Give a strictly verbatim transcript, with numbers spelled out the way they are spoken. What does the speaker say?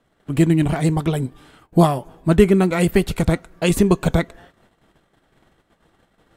génn ñu ne ay mag lañ waaw ma dégg na nga ay fecckat ak ay simbakat ak